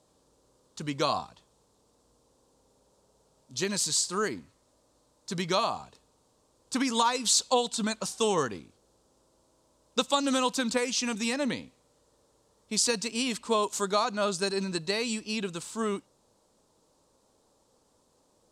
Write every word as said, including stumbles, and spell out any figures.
to be God. Genesis three, to be God, to be life's ultimate authority. The fundamental temptation of the enemy. He said to Eve, quote, "For God knows that in the day you eat of the fruit,